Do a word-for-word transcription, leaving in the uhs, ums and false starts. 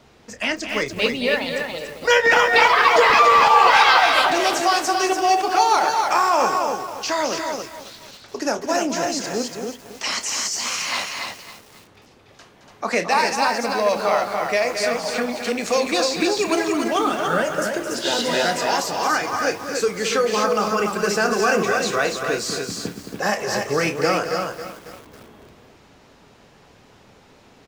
It's antiquated. Maybe you're antiquated. Maybe I'm antiquated! Then let's find something to blow up a car. Oh! Charlie! Charlie. Look at that wedding dress, dude. That's sad. Okay, that's not gonna blow a car, okay? So can, we, can you focus? We can get whatever we want, all right? Let's pick this bad boy. Yeah, that's awesome. All right, good. So you're sure we'll have enough money for this and the wedding dress, right? Because that is a great gun.